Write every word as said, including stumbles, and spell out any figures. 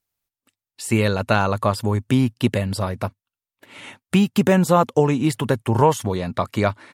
Siellä täällä kasvoi piikkipensaita. Piikkipensaat oli istutettu rosvojen takia,